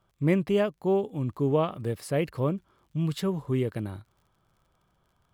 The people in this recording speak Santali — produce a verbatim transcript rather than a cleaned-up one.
ᱢᱮᱱᱛᱮᱭᱟᱜ ᱠᱚ ᱩᱱᱠᱩᱣᱟᱜ ᱳᱭᱮᱵᱥᱟᱭᱤᱴ ᱠᱷᱚᱱ ᱢᱩᱪᱷᱟᱹᱣ ᱦᱩᱭ ᱟᱠᱟᱱᱟ ᱾